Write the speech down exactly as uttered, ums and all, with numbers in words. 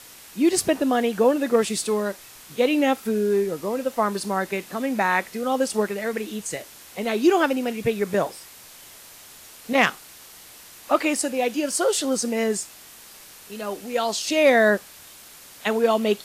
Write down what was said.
You just spent the money going to the grocery store, getting that food, or going to the farmer's market, coming back, doing all this work, and everybody eats it. And now you don't have any money to pay your bills. Now, okay, so the idea of socialism is, you know, we all share and we all make